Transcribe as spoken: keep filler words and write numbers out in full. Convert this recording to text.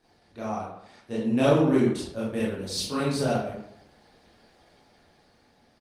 God, that no root of bitterness springs up